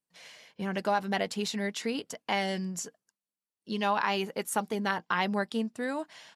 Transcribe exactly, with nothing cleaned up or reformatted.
you know, to go have a meditation retreat. And, you know, I, it's something that I'm working through,